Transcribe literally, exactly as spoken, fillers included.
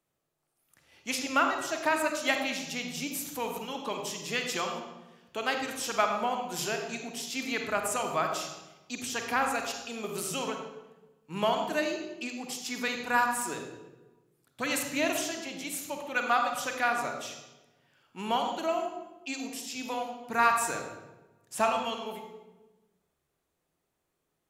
Jeśli mamy przekazać jakieś dziedzictwo wnukom czy dzieciom, to najpierw trzeba mądrze i uczciwie pracować i przekazać im wzór mądrej i uczciwej pracy. To jest pierwsze dziedzictwo, które mamy przekazać. Mądrą i uczciwą pracę. Salomon mówi,